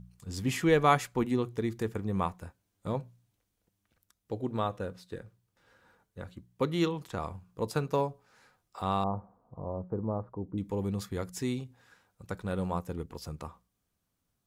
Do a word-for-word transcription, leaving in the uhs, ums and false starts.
zvyšuje váš podíl, který v té firmě máte. Jo? Pokud máte prostě nějaký podíl, třeba procento, a firma skoupí polovinu svých akcí, tak najednou máte dvě procenta.